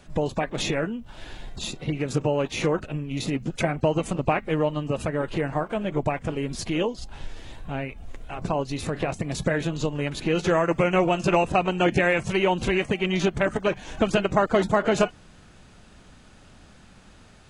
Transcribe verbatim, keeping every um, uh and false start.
Ball's back with Sheridan. He gives the ball out short, and usually try and build it from the back. They run on the figure of Kieran Harkin. They go back to Liam Scales. I apologies for casting aspersions on Liam Scales. Gerardo Bruno wins it off him, and now Derry have three on three if they can use it perfectly. Comes into Parkhouse. Parkhouse up.